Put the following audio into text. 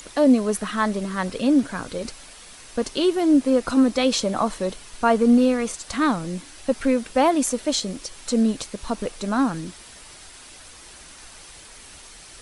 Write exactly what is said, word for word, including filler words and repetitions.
Not only was the Hand-in-Hand Inn crowded, but even the accommodation offered by the nearest town had proved barely sufficient to meet the public demand.